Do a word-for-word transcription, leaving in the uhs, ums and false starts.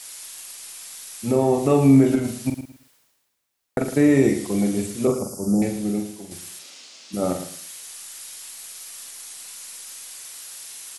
No, no, me lo arte con el estilo japonés, bro. Como, no.